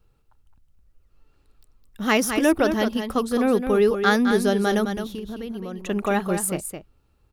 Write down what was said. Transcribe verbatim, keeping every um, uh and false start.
হাইস্কুলৰ প্ৰধান শিক্ষকজনৰ উপৰিও আন দুজনমানক বিশেষভাৱে নিমন্ত্ৰণ কৰা হৈছে